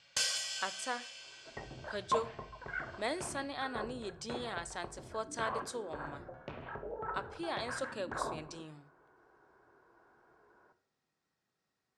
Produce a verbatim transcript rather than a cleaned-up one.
Ata, kwadwo, mensa ne ana ne yedin a asantefoɔ taa de to wɔn ma. Apia nso ka abusua din ho.